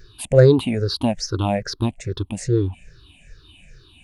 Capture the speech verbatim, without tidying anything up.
explain to you the steps that I expect you to pursue.